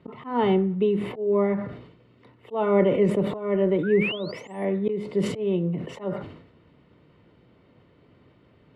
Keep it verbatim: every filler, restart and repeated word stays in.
time before Florida is the Florida that you folks are used to seeing. South